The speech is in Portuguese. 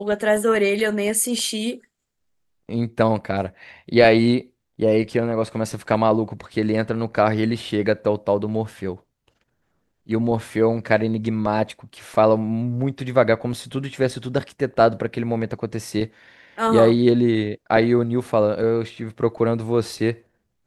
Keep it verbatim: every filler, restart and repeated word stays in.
Pulga Atrás da Orelha, eu nem assisti. Então, cara, e aí, e aí que o negócio começa a ficar maluco, porque ele entra no carro e ele chega até o tal do Morfeu. E o Morfeu é um cara enigmático que fala muito devagar, como se tudo tivesse tudo arquitetado para aquele momento acontecer. E Aham. aí ele, aí o Neil fala, eu estive procurando você.